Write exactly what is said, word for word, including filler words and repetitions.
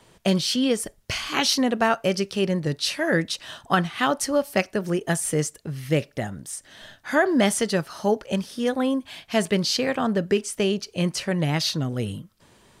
And she is passionate about educating the church on how to effectively assist victims. Her message of hope and healing has been shared on the big stage internationally.